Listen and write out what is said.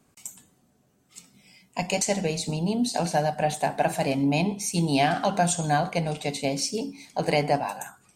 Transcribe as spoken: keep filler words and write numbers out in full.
Aquests serveis mínims els ha de prestar preferentment si n'hi ha el personal que no exerceixi el dret de vaga.